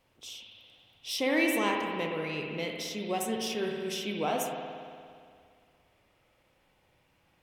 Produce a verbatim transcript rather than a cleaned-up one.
Sherry's lack of memory meant she wasn't sure who she was